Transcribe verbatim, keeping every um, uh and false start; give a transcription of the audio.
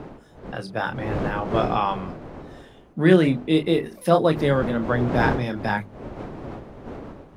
as Batman now, but, um, really, it it felt like they were gonna bring Batman back